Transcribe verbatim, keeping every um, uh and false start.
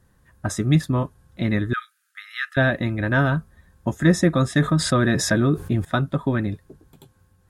Asimismo, en el blog "Pediatra en Granada" ofrece consejos sobre salud infanto-juvenil.